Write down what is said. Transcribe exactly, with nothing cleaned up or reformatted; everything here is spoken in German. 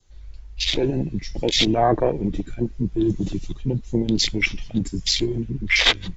Stellen entsprechen Lager und die Kanten bilden die Verknüpfungen zwischen Transitionen und Stellen.